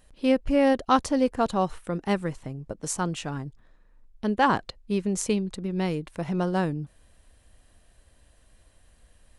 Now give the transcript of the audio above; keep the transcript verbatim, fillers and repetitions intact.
He appeared utterly cut off from everything but the sunshine, and that even seemed to be made for him alone.